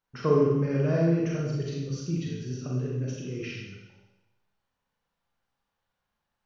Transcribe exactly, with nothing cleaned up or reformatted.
Control of malaria-transmitting mosquitoes is under investigation.